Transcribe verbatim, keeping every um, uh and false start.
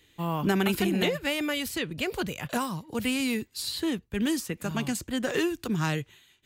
Ja. När man inte hinner. Nu är man ju sugen på det. Ja, och det är ju supermysigt. Ja. Att man kan sprida ut de här